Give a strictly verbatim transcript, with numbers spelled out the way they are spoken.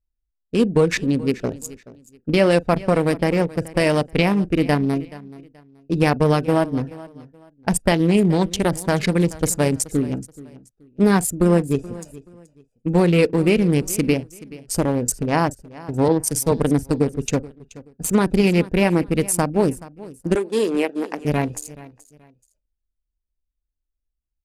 И больше не двигалась. Белая фарфоровая тарелка стояла прямо передо мной. Я была голодна. Остальные молча рассаживались по своим стульям. Нас было десять. Более уверенные в себе, суровый взгляд, волосы собраны в тугой пучок, смотрели прямо перед собой, другие нервно опирались.